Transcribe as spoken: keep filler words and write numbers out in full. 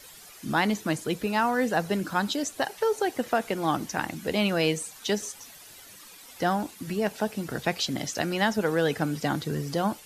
minus my sleeping hours, I've been conscious. That feels like a fucking long time. But anyways, just don't be a fucking perfectionist. I mean, that's what it really comes down to, is don't